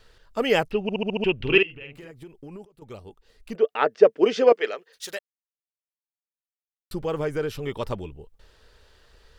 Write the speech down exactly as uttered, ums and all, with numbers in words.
আমি এতগুলো বছর ধরে এই ব্যাংকের একজন অনুগত গ্রাহক, কিন্তু আজ যা পরিষেবা পেলাম সেটা সুপারভাইজারের সঙ্গে কথা বলবো।